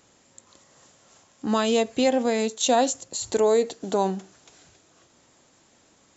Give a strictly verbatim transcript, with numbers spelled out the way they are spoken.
моя первая часть строит дом